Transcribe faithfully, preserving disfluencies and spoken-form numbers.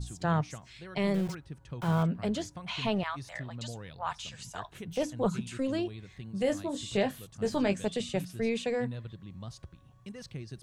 stops and um, and just hang out there, like just watch yourself. This will truly, this will shift, this will make such a shift for you, Sugar. In this case, it's